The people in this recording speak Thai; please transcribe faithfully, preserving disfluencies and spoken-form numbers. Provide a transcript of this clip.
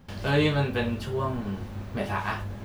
เอ้ยมันเป็นช่วงเมษา